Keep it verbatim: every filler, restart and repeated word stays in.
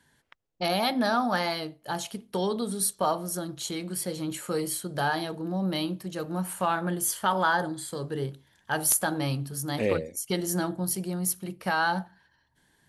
É, não, é. Acho que todos os povos antigos, se a gente for estudar em algum momento, de alguma forma, eles falaram sobre avistamentos, né? É, Coisas que eles não conseguiam explicar.